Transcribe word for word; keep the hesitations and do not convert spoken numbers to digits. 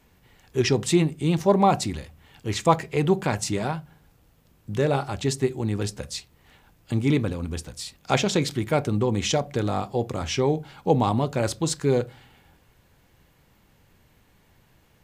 își obțin informațiile, își fac educația de la aceste universități, în ghilimele universități. Așa s-a explicat în două mii șapte la Oprah Show o mamă care a spus că